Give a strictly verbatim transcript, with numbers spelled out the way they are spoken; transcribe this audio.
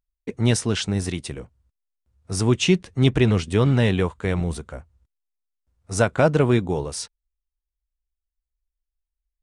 не слышны зрителю. Звучит непринужденная легкая музыка. Закадровый голос.